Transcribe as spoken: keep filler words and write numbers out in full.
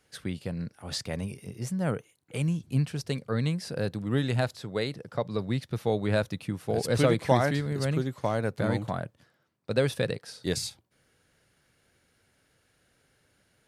this week, and I was scanning. Isn't there any interesting earnings? Uh, do we really have to wait a couple of weeks before we have the Q four? It's uh, sorry, quiet. Q three it's pretty quiet at the Very moment. quiet. But there is FedEx. Yes.